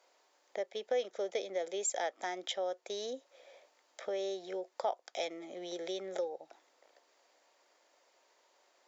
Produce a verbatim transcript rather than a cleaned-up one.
The people included in the list are Tan Choh Tee, Phey Yew Kok, and Willin Low.